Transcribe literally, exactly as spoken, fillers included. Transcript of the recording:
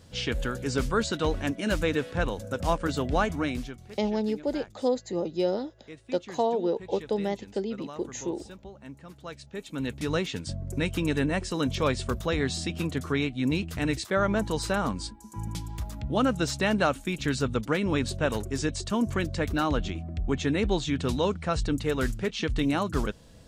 Shifter is a versatile and innovative pedal that offers a wide range of pitch and when you put it close to your ear, the call will automatically be put through. Simple and complex pitch manipulations, making it an excellent choice for players seeking to create unique and experimental sounds. One of the standout features of the Brainwaves pedal is its TonePrint technology, which enables you to load custom-tailored pitch shifting algorithms.